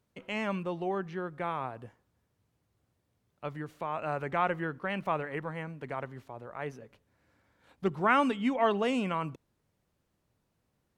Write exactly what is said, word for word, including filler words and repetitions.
I am the Lord your God, of your fa- uh, the God of your grandfather Abraham, the God of your father Isaac. The ground that you are laying on